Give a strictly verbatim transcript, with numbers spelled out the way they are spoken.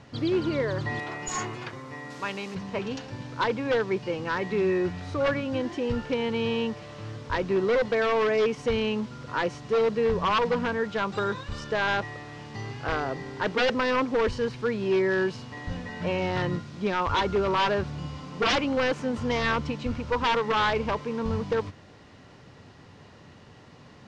Be here. My name is Peggy. I do everything. I do sorting and team pinning. I do little barrel racing. I still do all the hunter jumper stuff. Uh, I bred my own horses for years, and you know, I do a lot of riding lessons now, teaching people how to ride, helping them with their